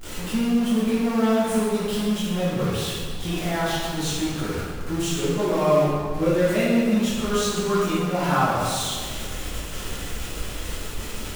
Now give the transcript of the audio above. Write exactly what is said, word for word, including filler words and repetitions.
Continues looking around for the king's members, he asked the speaker, who stood below, whether any of these persons were in the house.